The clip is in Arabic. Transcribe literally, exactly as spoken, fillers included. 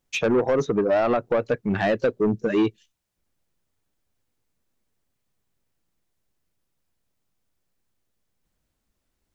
مش حلو خالص، وبيضيع لك وقتك من حياتك وانت ايه.